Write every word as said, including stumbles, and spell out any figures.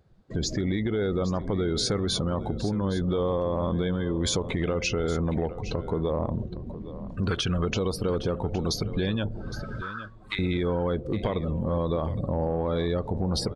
stil igre, da napadaju servisom jako puno i da, da imaju visoki igrače na bloku, tako da, da će nam večeras trebati jako puno strpljenja i ovaj, pardon, da, ovaj, jako puno strpljenja